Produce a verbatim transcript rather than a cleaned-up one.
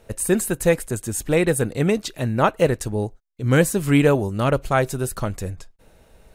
that since the text is displayed as an image and not editable, Immersive Reader will not apply to this content.